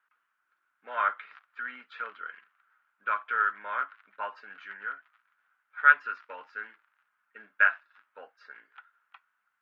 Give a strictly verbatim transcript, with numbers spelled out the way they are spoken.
Mark has three children, Doctor Mark Bolton Junior, Frances Bolton, and Beth Bolton.